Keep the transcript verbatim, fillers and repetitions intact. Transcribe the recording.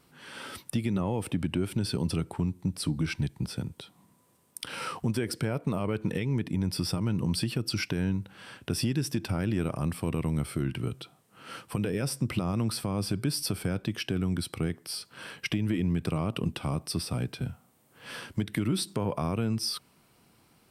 die genau auf die Bedürfnisse unserer Kunden zugeschnitten sind. Unsere Experten arbeiten eng mit ihnen zusammen, um sicherzustellen, dass jedes Detail ihrer Anforderung erfüllt wird. Von der ersten Planungsphase bis zur Fertigstellung des Projekts stehen wir ihnen mit Rat und Tat zur Seite. Mit Gerüstbau Ahrens